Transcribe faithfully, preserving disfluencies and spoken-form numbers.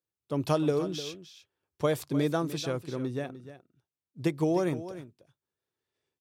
De tar lunch. På eftermiddagen försöker de igen. Det går inte.